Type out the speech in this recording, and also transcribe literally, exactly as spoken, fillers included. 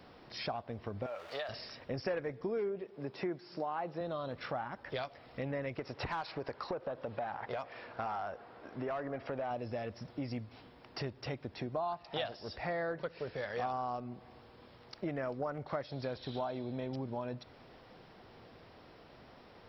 shopping for boats. Yes. Instead of it glued, the tube slides in on a track, yep. and then it gets attached with a clip at the back. Yep. Uh, the argument for that is that it's easy to take the tube off, have yes. it repaired. Quick repair, yeah. Um, you know, one question is as to why you would maybe would want to